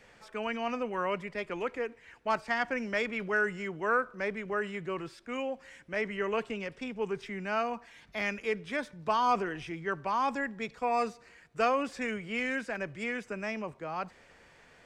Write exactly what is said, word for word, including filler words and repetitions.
What's going on in the world, you take a look at what's happening, maybe where you work, maybe where you go to school, maybe you're looking at people that you know, and it just bothers you. You're bothered because those who use and abuse the name of God